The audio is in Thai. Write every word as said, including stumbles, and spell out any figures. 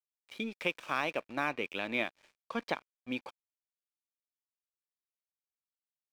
ที่คล้าย ๆ กับหน้าเด็กแล้วเนี่ย ก็จะมี